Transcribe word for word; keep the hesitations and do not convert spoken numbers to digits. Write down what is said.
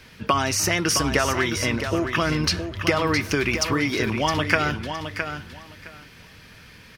By Sanderson by Gallery Sanderson in Gallery Auckland, in Auckland, Gallery thirty-three Gallery in Wanaka,